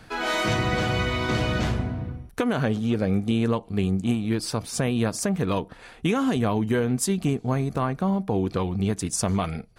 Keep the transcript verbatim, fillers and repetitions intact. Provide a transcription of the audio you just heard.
今日係二零二六年二月十四日星期六，而家係由楊之傑為大家報道呢一節新聞。